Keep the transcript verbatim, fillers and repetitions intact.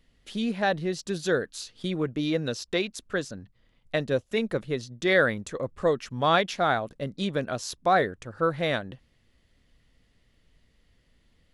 If he had his deserts, he would be in the state's prison, and to think of his daring to approach my child and even aspire to her hand."